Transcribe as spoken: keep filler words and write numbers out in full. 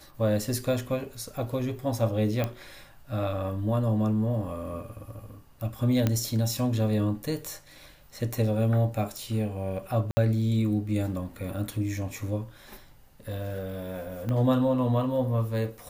Ouais, c'est ce que je- quoi- à quoi je pense à vrai dire. Euh, moi, normalement, euh, la première destination que j'avais en tête, c'était vraiment partir euh, à Bali ou bien donc euh, un truc du genre, tu vois. Euh, normalement, normalement, on m'avait